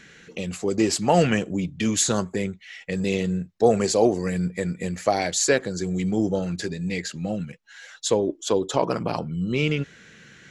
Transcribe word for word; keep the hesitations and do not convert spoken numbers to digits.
And for this moment, we do something and then boom, it's over in, in, in five seconds and we move on to the next moment. So, so talking about meaning